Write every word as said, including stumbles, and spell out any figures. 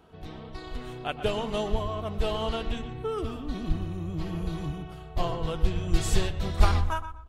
I don't know what I'm gonna do. All I do is sit and cry.